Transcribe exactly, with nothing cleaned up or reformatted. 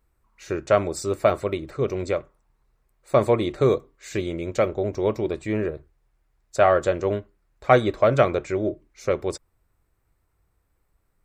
是詹姆斯·范弗里特中将。范弗里特是一名战功卓著的军人，在二战中，他以团长的职务率部